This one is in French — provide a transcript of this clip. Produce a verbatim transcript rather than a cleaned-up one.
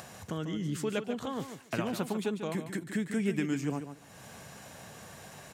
Il faut de la contrainte, sinon ça ne fonctionne pas. Que, que, que, qu'il y ait des mesures